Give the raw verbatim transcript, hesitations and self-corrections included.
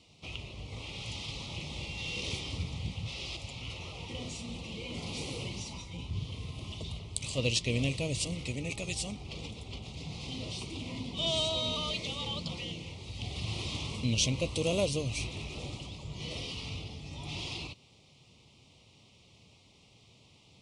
Joder, es que viene el cabezón, que viene el cabezón. Oh, ya va otra vez. Nos han capturado las dos.